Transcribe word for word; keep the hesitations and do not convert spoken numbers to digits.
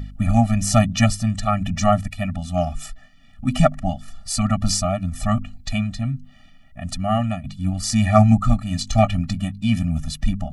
We hove in sight just in time to drive the cannibals off. We kept Wolf, sewed up his side and throat, tamed him, and tomorrow night you will see how Mukoki has taught him to get even with his people.